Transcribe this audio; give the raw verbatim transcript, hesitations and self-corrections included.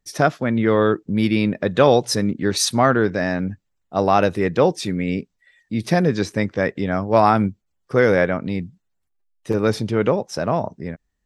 it's tough when you're meeting adults and you're smarter than a lot of the adults you meet. You tend to just think that, you know, well, I'm clearly I don't need to listen to adults at all. You know,